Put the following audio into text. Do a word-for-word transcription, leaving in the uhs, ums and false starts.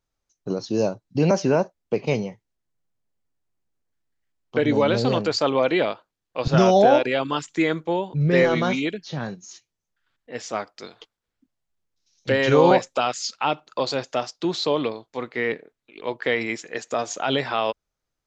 de la ciudad, de una ciudad pequeña, pues Pero no es igual eso no te mediana. salvaría. O sea, te No, daría más tiempo me de da más vivir. chance. Exacto. Pero Yo, estás, a- o sea, estás tú solo, porque, ok, estás alejado.